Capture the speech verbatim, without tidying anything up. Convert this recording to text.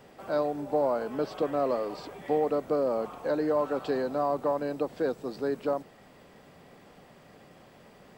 Elm Boy, Mister Mellors, Border Berg, Eli Ogarty are now gone into fifth as they jump.